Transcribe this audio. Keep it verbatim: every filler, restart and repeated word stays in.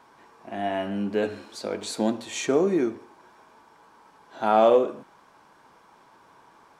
And uh, so I just want to show you how